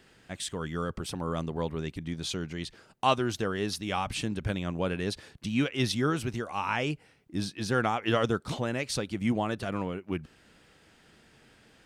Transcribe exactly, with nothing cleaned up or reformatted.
Mexico or Europe or somewhere around the world where they can do the surgeries. Others, there is the option depending on what it is. Do you is yours with your eye? Is is there an are there clinics like if you wanted to? I don't know what it would.